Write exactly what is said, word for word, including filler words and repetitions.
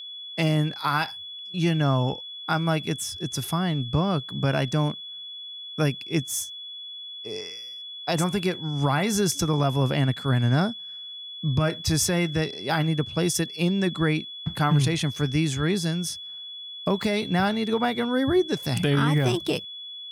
And I, you know, I'm like, it's, it's a fine book, but I don't like it's, I don't think it rises to the level of Anna Karenina, but to say that I need to place it in the great conversation mm. for these reasons. Okay. Now I need to go back and reread the thing. There you I go. think it